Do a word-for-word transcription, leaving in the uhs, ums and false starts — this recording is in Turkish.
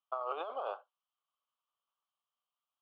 Ha, öyle mi?